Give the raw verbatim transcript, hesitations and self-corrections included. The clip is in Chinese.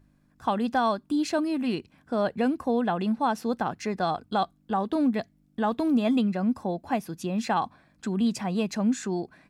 考虑到低生育率和人口老龄化所导致的劳劳动人劳动年龄人口快速减少，主力产业成熟，